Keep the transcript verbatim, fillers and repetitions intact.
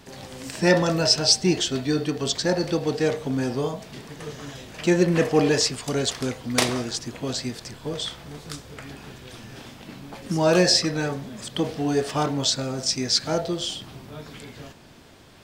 Θέμα να σας δείξω, διότι όπως ξέρετε όποτε έρχομαι εδώ, και δεν είναι πολλές οι φορές που έρχομαι εδώ δυστυχώς ή ευτυχώς, μου αρέσει να, αυτό που εφάρμοσα έτσι εσχάτως,